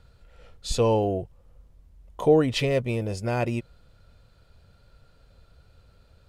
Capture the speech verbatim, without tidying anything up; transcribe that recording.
So Corey Champion is not even